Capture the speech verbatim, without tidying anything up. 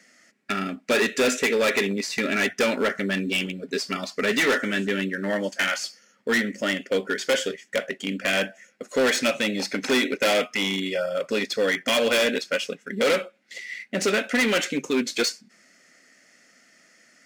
Uh, but it does take a lot getting used to, and I don't recommend gaming with this mouse, but I do recommend doing your normal tasks or even playing poker, especially if you've got the gamepad. Of course, nothing is complete without the uh, obligatory bobblehead, especially for Yoda. And so that pretty much concludes just